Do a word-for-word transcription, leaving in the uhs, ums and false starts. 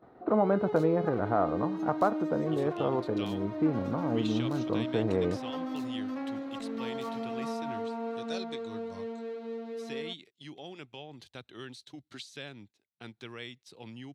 Otro momento también es relajado, ¿no? Aparte también de eso hago telemedicina, ¿no? Ahí mismo, entonces, eh, Yeah, that'll be good, Buck. Say you own a bond that earns two percent and the rates on new